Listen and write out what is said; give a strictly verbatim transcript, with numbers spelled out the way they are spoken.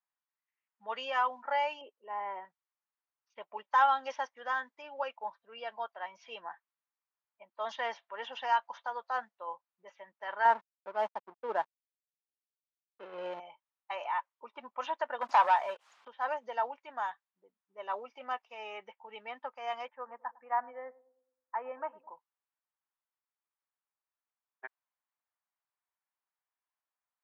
Moría un rey, la, sepultaban esa ciudad antigua y construían otra encima. Entonces, por eso se ha costado tanto desenterrar toda esta cultura. Eh, eh, último, por eso te preguntaba, eh, ¿tú sabes de la última, de, de la última que descubrimiento que hayan hecho en estas pirámides ahí en México?